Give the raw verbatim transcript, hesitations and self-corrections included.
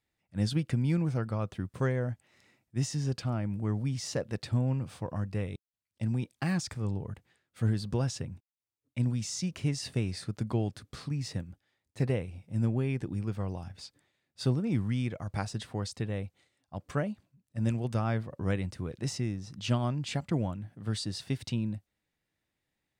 And as we commune with our God through prayer, this is a time where we set the tone for our day, and we ask the Lord for His blessing, and we seek His face with the goal to please Him today in the way that we live our lives. So let me read our passage for us today. I'll pray, and then we'll dive right into it. This is John chapter one, verses fifteen